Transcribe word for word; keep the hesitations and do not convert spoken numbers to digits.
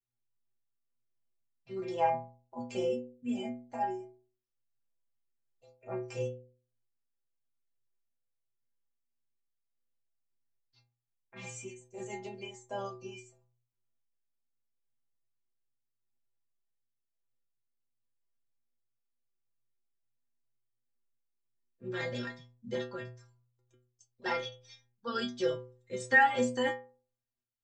Julián. Ok, bien, está bien. Ok. Así es que ese Julia es todo listo. Vale, vale, de acuerdo. Vale, voy yo. Esta, esta